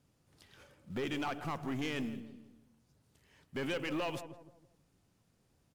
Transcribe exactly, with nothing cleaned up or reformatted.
They did not comprehend that every love